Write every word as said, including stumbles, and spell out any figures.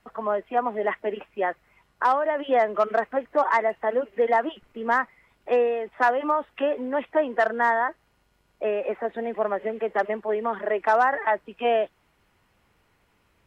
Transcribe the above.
como decíamos, de las pericias. Ahora bien, con respecto a la salud de la víctima, eh, sabemos que no está internada, eh, esa es una información que también pudimos recabar, así que